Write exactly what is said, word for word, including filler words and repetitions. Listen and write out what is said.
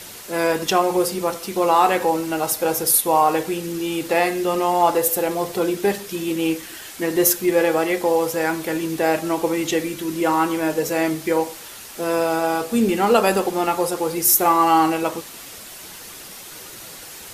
eh, diciamo così, particolare con la sfera sessuale, quindi tendono ad essere molto libertini nel descrivere varie cose anche all'interno, come dicevi tu, di anime ad esempio. Eh, quindi non la vedo come una cosa così strana nella cultura.